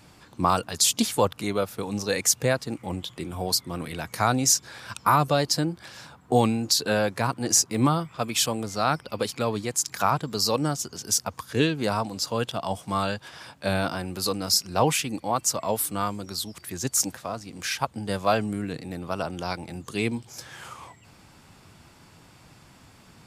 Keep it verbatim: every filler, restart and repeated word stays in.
mal als Stichwortgeber für unsere Expertin und den Host Manuela Canis arbeiten. Und äh, Garten ist immer, habe ich schon gesagt, aber ich glaube jetzt gerade besonders, es ist April, wir haben uns heute auch mal äh, einen besonders lauschigen Ort zur Aufnahme gesucht. Wir sitzen quasi im Schatten der Wallmühle in den Wallanlagen in Bremen.